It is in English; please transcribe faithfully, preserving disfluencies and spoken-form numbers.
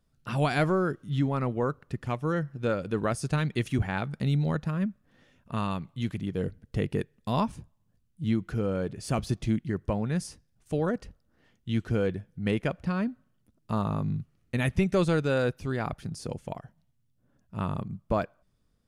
However you want to work to cover the, the rest of the time, if you have any more time, um, you could either take it off, you could substitute your bonus for it, you could make up time. Um, and I think those are the three options so far. Um, but